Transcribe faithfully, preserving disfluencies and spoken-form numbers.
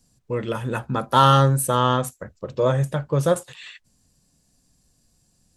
por las, las matanzas, pues por todas estas cosas.